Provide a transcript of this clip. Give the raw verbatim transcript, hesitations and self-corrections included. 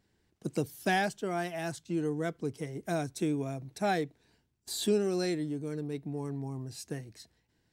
But the faster I ask you to replicate, uh, to um, type, sooner or later you're going to make more and more mistakes.